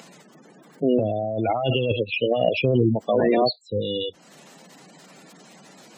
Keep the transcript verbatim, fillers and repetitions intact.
العادة في شغل المقاولات